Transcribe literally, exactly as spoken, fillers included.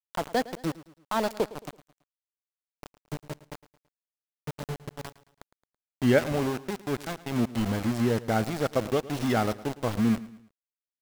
قدرت على طول. يأمل الحزب الحاكم في ماليزيا تعزيز قبضته على السلطة من